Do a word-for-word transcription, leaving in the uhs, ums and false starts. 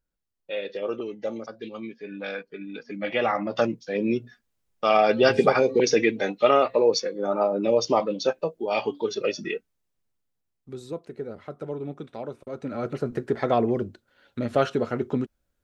آه، تعرضه قدام حد مهم في ال- في ال- في المجال عامه، فاهمني؟ فدي هتبقى حاجه بالظبط. كويسه جدا. فانا خلاص يعني انا ناوي اسمع بنصيحتك وهاخد كورس الاي سي دي. بالظبط كده. حتى برضو ممكن تتعرض في وقت من الاوقات مثلا تكتب حاجه على الوورد، ما ينفعش تبقى خريج كمبيوتر